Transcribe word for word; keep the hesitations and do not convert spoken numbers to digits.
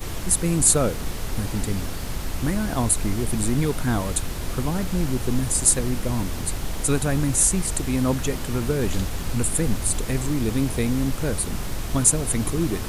This being so, I continue, may I ask you if it is in your power to provide me with the necessary garments, so that I may cease to be an object of aversion and offence to every living thing and person, myself included?